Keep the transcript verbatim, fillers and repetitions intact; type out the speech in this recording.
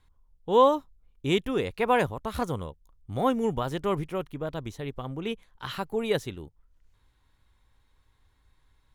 অ'! এইটো একেবাৰে হতাশাজনক। মই মোৰ বাজেটৰ ভিতৰত কিবা এটা বিচাৰি পাম বুলি আশা কৰি আছিলোঁ।